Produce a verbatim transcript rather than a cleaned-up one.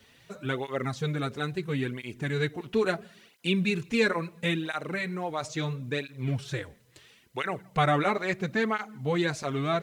la Gobernación del Atlántico y el Ministerio de Cultura invirtieron en la renovación del museo. Bueno, para hablar de este tema voy a saludar